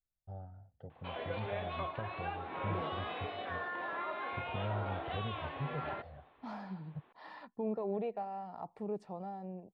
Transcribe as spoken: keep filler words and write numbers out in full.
아 쪼끔 거기서 있어서 보내주셨으면 그 대화는 뱀이 다 털 것 같아요. 뭔가 우리가 앞으로 전환